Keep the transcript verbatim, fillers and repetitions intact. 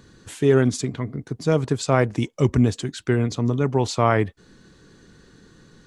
fear instinct on the conservative side, the openness to experience on the liberal side.